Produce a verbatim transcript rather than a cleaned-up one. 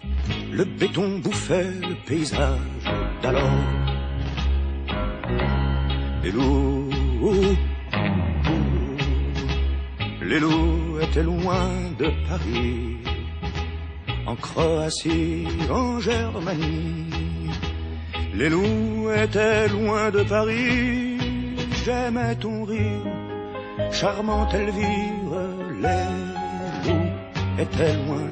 Le béton bouffait le paysage d'alors. Les loups, les loups étaient loin de Paris, en Croatie, en Germanie. Les loups étaient loin de Paris. J'aimais ton rire, charmante Elvire. Les loups étaient loin